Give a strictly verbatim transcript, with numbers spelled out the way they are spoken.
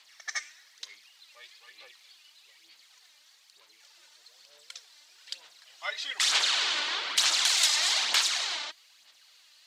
Wait, wait, wait. All right, shoot him.